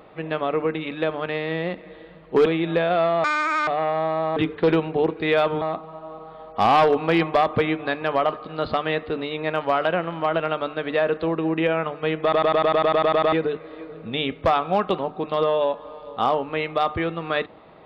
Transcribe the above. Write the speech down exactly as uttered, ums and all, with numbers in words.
പിന്നെ മറുപടി ഇല്ല മോനെ, ഒരില്ല ഒരിക്കലും പൂർത്തിയാവുക. ആ ഉമ്മയും ബാപ്പയും നിന്നെ വളർത്തുന്ന സമയത്ത് നീ ഇങ്ങനെ വളരണം വളരണം എന്ന വിചാരത്തോടു കൂടിയാണ് ഉമ്മയും ബാപ്പ. നീ ഇപ്പൊ അങ്ങോട്ട് നോക്കുന്നതോ ആ ഉമ്മയും ബാപ്പയൊന്നും